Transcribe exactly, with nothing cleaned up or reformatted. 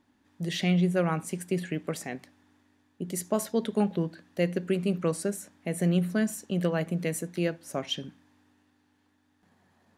The change is around sixty-three percent. It is possible to conclude that the printing process has an influence in the light intensity absorption.